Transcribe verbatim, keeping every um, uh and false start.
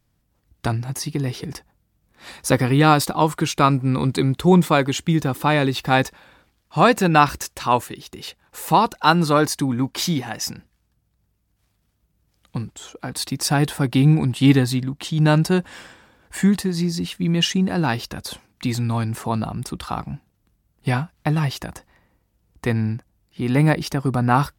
Dann hat sie gelächelt. Zachariah ist aufgestanden und im Tonfall gespielter Feierlichkeit: »Heute Nacht taufe ich dich. Fortan sollst du Luki heißen.« Und als die Zeit verging und jeder sie Luki nannte, fühlte sie sich, wie mir schien, erleichtert, diesen neuen Vornamen zu tragen. Ja, erleichtert. Denn je länger ich darüber nach